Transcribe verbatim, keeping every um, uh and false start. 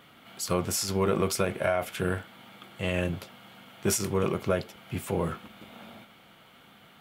So this is what it looks like after, and this is what it looked like before.